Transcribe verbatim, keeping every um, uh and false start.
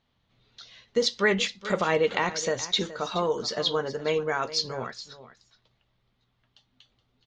This bridge provided access to Cohoes as one of the main routes north.